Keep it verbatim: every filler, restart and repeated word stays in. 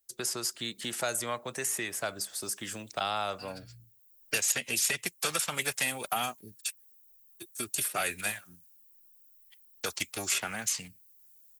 pessoas que, que faziam acontecer, sabe? As pessoas que juntavam. É, sempre, sempre toda família tem o, a, o, o que faz, né? É o que puxa, né? Assim.